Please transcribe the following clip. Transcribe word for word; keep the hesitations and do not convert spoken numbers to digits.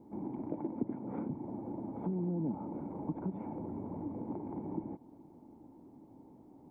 수명이 아니야. 어떡하지?